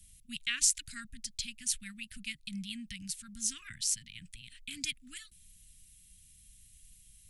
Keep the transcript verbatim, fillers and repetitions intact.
We asked the carpet to take us where we could get Indian things for bazaars, said Anthea, and it will.